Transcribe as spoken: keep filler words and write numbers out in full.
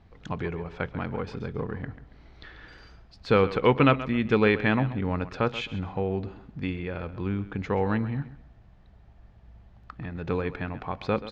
I'll be able to affect my voice as I go over here. So to open up the delay panel, you want to touch and hold the uh, blue control ring here, and the delay panel pops up.